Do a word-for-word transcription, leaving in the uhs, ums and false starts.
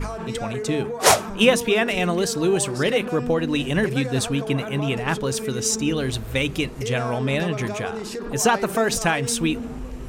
twenty-two. E S P N analyst Louis Riddick reportedly interviewed this week in Indianapolis for the Steelers' vacant general manager job. It's not the first time Sweet